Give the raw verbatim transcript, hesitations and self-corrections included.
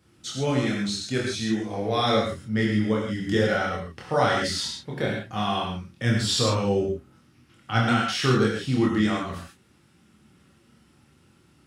Williams gives you a lot of maybe what you get out of Price. Okay. Um, and so I'm not sure that he would be on the